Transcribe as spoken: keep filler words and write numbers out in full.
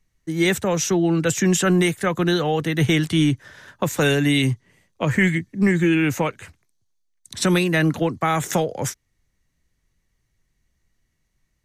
i efterårssolen, der synes at nægte at gå ned over dette heldige og fredelige og hyggede folk, som en eller anden grund bare får og